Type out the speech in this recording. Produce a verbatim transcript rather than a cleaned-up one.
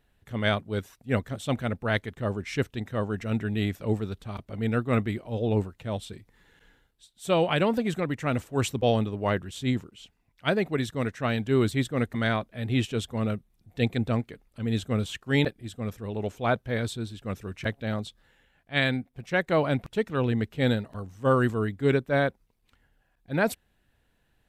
come out with, you know, some kind of bracket coverage, shifting coverage underneath, over the top. I mean, they're going to be all over Kelce. So I don't think he's going to be trying to force the ball into the wide receivers. I think what he's going to try and do is he's going to come out and he's just going to dink and dunk it. I mean, he's going to screen it. He's going to throw little flat passes. He's going to throw checkdowns. And Pacheco and particularly McKinnon are very, very good at that. And that's